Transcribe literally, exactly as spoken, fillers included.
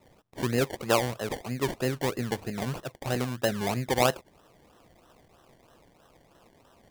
Zunächst war er als Angestellter in der Finanzabteilung beim Landrat.